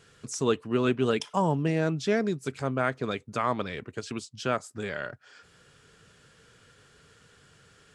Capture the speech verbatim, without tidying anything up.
to like really be like, oh man, Jan needs to come back and like dominate because she was just there.